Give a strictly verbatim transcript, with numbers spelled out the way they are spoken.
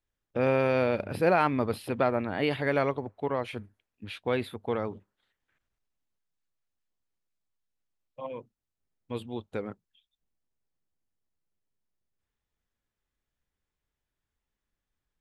آه، أسئلة عامة بس بعد عن أي حاجة ليها علاقة بالكورة عشان مش كويس في الكورة أوي. اه، مظبوط تمام.